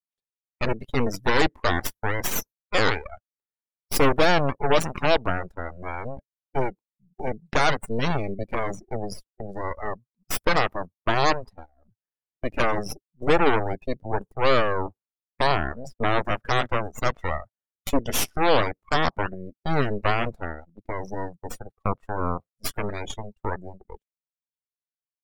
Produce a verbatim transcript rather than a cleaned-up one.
and it became this very prosperous area. So then, it wasn't called Browntown then. It, it got its name because it was, it was a, a spin-off of Bombtown, because literally people would throw bombs, Molotov cocktails, et cetera, to destroy property in Browntown because of the sort of cultural discrimination toward the individual.